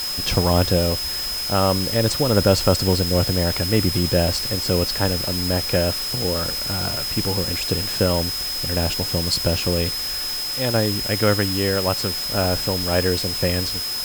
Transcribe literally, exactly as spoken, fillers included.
Toronto. Um, and it's one of the best festivals in North America, maybe the best, and so it's kind of a mecca for uh, people who are interested in film, international film especially. And I, I go every year. Lots of uh, film writers and fans